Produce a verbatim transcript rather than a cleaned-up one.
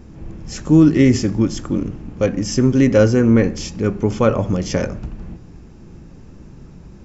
School A is A good school, but IT simply doesn't match the profile of my child